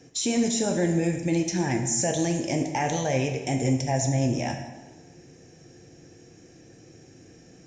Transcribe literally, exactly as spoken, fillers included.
She and the children moved many times, settling in Adelaide and in Tasmania.